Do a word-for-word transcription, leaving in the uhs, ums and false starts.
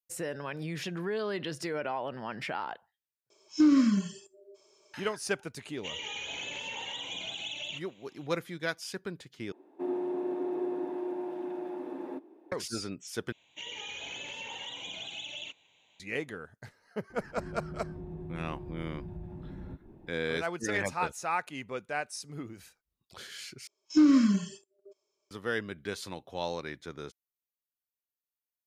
when you should really just do it all in one shot. You don't sip the tequila. You, what if you got sipping tequila? This isn't sipping. Jaeger. No, no. Uh, I would say it's hot to... sake, but that's smooth. There's a very medicinal quality to this.